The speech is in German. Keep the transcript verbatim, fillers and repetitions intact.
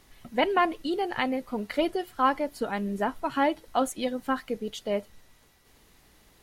Wenn man ihnen eine konkrete Frage zu einem Sachverhalt aus ihrem Fachgebiet stellt.